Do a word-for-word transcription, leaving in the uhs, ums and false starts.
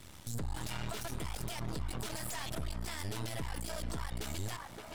Попадать, как не бегу назад, рулить на номера, делать платный металл.